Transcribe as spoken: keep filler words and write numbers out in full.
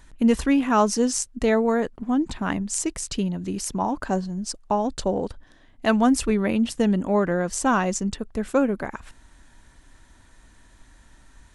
In the three houses there were at one time sixteen of these small cousins, all told, and once we ranged them in order of size and took their photograph.